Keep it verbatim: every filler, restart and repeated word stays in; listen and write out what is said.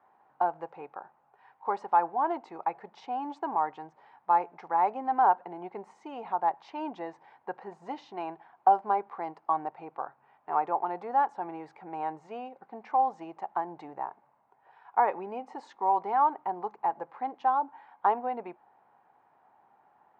of the paper. Of course, if I wanted to, I could change the margins by dragging them up, and then you can see how that changes the positioning of my print on the paper. Now, I don't want to do that, so I'm going to use Command Z or Control Z to undo that. All right, we need to scroll down and look at the print job. I'm going to be